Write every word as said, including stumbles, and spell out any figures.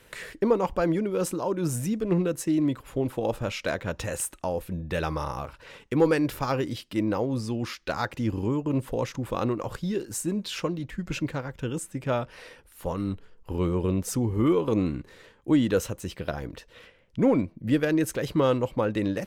Immer noch beim Universal Audio siebenhundertzehn Mikrofonvorverstärker-Test auf Delamar. Im Moment fahre ich genauso stark die Röhrenvorstufe an und auch hier sind schon die typischen Charakteristika von Röhren zu hören. Ui, das hat sich gereimt. Nun, wir werden jetzt gleich mal nochmal den